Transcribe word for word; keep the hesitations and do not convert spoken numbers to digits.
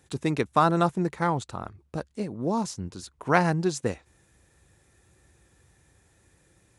to think it fine enough in the cow's time, but it wasn't as grand as this.